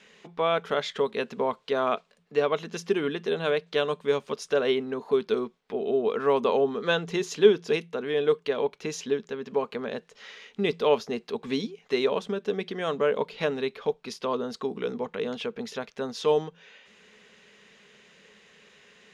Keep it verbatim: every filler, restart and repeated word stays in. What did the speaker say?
Trash Talk är tillbaka. Det har varit lite struligt i den här veckan och vi har fått ställa in och skjuta upp och, och råda om. Men till slut så hittade vi en lucka och till slut är vi tillbaka med ett nytt avsnitt. Och vi, det är jag som heter Micke Mjörnberg och Henrik Hockeystaden Skoglund borta i Jönköpingstrakten som